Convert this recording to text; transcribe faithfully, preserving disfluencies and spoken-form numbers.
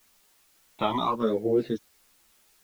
Dann aber erholte